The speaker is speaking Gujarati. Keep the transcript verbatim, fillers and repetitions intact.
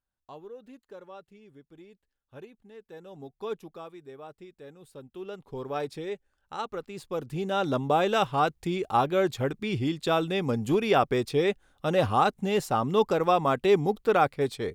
અવરોધિત કરવાથી વિપરીત, હરીફને તેનો મુક્કો ચૂકાવી દેવાથી તેનું સંતુલન ખોરવાય છે, આ પ્રતિસ્પર્ધીના લંબાયેલા હાથથી આગળ ઝડપી હિલચાલને મંજૂરી આપે છે અને હાથને સામનો કરવા માટે મુક્ત રાખે છે.